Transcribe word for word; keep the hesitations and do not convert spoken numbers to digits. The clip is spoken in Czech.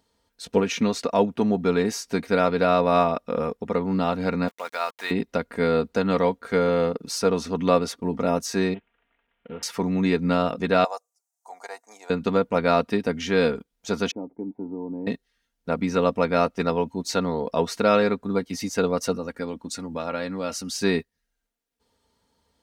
společnost Automobilist, která vydává opravdu nádherné plakáty, tak ten rok se rozhodla ve spolupráci s Formulí jedna vydávat konkrétní eventové plakáty, takže před začátkem sezóny nabízela plakáty na velkou cenu Austrálie roku dva tisíce dvacet a také velkou cenu Bahrajnu. Já jsem si